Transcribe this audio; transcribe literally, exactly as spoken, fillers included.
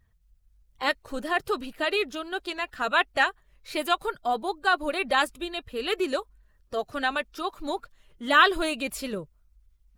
এক ক্ষুধার্ত ভিখারীর জন্য কেনা খাবারটা সে যখন অবজ্ঞাভরে ডাস্টবিনে ফেলে দিল, তখন আমার চোখমুখ লাল হয়ে গেছিল।